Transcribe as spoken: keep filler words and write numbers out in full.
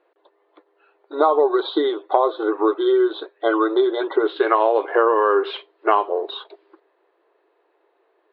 The novel received positive reviews and renewed interest in all of Harrower's novels.